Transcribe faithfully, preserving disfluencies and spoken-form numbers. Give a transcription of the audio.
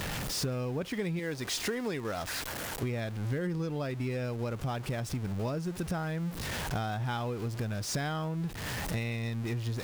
So what you're going to hear is extremely rough. We had very little idea what a podcast even was at the time, uh, how it was going to sound, and it was just